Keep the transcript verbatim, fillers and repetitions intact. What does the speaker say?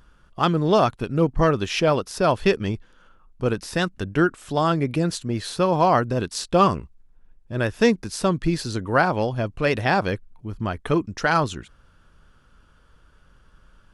I'm in luck that no part of the shell itself hit me, but it sent the dirt flying against me so hard that it stung, and I think that some pieces of gravel have played havoc with my coat and trousers.